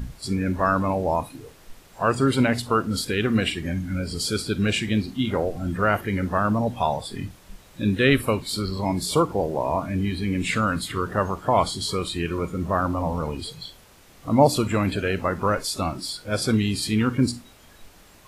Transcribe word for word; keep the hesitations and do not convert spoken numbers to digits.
is in the environmental law field. Arthur is an expert in the state of Michigan and has assisted Michigan's EGLE in drafting environmental policy, and Dave focuses on CERCLA law and using insurance to recover costs associated with environmental releases. I'm also joined today by Brett Stuntz, S M E's Senior Cons-